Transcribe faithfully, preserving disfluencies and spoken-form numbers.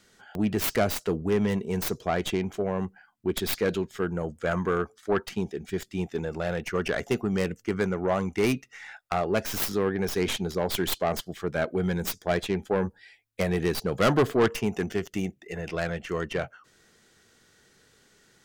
We discussed the Women in Supply Chain Forum, which is scheduled for November fourteenth and fifteenth in Atlanta, Georgia. I think we may have given the wrong date. Uh, Lexus's organization is also responsible for that Women in Supply Chain Forum, and it is November fourteenth and fifteenth in Atlanta, Georgia.